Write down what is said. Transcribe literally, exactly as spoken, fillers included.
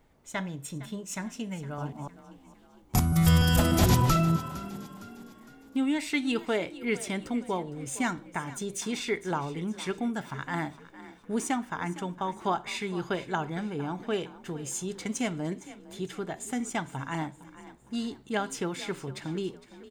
下面请听详细内容。纽约市议会日前通过五项打击歧视老龄职工的法案。五项法案中包括市议会老人委员会主席陈建文提出的三项法案：一、要求市府成立